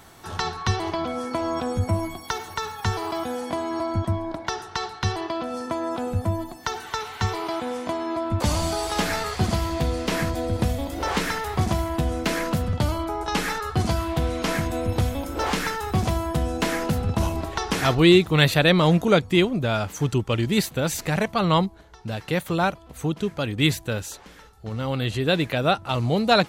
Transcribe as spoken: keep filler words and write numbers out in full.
Avui coneixerem a un col·lectiu de fotoperiodistes que rep el nom de Kevlar Fotoperiodistes, una O N G dedicada al món de la